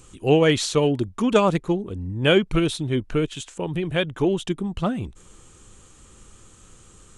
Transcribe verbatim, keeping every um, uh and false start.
He always sold a good article, and no person who purchased from him had cause to complain.